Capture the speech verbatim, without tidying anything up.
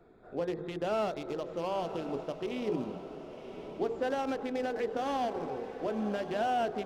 والاهتداء إلى الصراط المستقيم والسلامة من العثار والنجاة